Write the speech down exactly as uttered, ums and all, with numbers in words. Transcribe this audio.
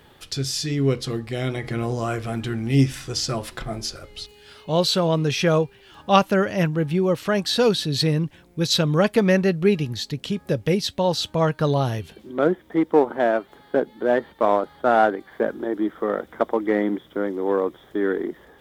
to see what's organic and alive underneath the self-concepts. Also on the show, author and reviewer Frank Sos is in with some recommended readings to keep the baseball spark alive. Most people have set baseball aside except maybe for a couple games during the World Series.